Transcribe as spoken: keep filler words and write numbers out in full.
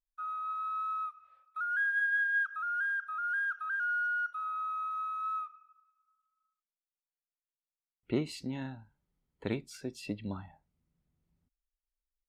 Песня тридцать седьмая.